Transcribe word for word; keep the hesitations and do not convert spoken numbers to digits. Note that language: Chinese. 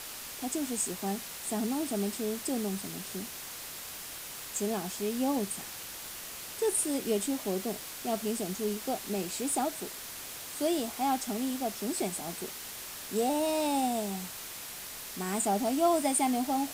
他就是喜欢想弄什么吃就弄什么吃。秦老师又讲，这次野吃活动要评选出一个美食小组，所以还要成立一个评选小组。耶！马小跳又在下面欢呼。